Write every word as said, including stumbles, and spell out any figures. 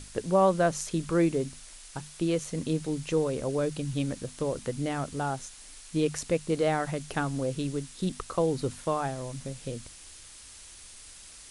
But while thus he brooded, a fierce and evil joy awoke in him at the thought that now at last the expected hour had come where he would heap coals of fire on her head.